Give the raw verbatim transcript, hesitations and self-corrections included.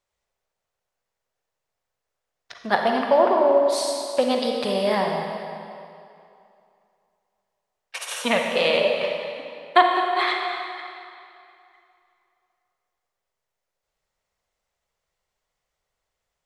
Nggak pengen kurus, pengen ideal. Oke.